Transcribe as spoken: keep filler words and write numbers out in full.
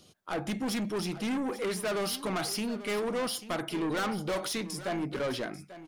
El tipus impositiu és de dos coma cinc euros per quilogram d'òxids de nitrogen.